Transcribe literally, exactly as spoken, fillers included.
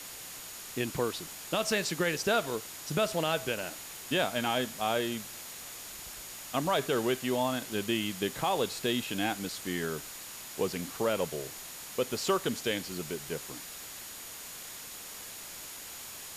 in person. Not saying it's the greatest ever. It's the best one I've been at. Yeah, and I, I, I'm right there with you on it. The, the, the College Station atmosphere was incredible, but the circumstance is a bit different.